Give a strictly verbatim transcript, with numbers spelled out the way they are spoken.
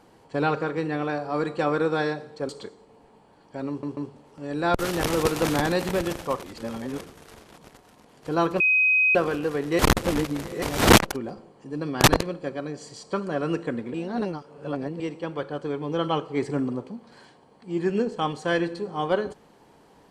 ചില ആൾക്കാർക്ക് ഞങ്ങളെ അവർക്ക് അവരുടേതായ ചെസ്റ്റ്, കാരണം എല്ലാവരും ഞങ്ങൾ വെറുതെ മാനേജ്മെൻറ്റ് ടോട്ടൽ ചില ആൾക്ക് ലെവലിൽ വലിയ പറ്റില്ല ഇതിൻ്റെ മാനേജ്മെൻറ്റ്. കാരണം സിസ്റ്റം നിലനിൽക്കണമെങ്കിൽ ഇങ്ങനെ അംഗീകരിക്കാൻ പറ്റാത്ത വരുമ്പോൾ ഒന്ന് രണ്ടാൾക്ക് കേസുകളുണ്ടെന്നപ്പം ഇരുന്ന് സംസാരിച്ച് അവരെ